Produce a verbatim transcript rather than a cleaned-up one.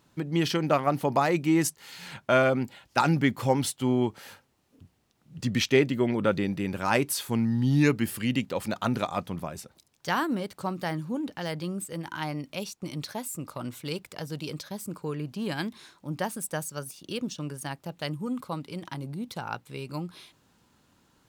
mit mir schön daran vorbeigehst, ähm, dann bekommst du die Bestätigung oder den, den Reiz von mir befriedigt auf eine andere Art und Weise. Damit kommt dein Hund allerdings in einen echten Interessenkonflikt, also die Interessen kollidieren. Und das ist das, was ich eben schon gesagt habe. Dein Hund kommt in eine Güterabwägung.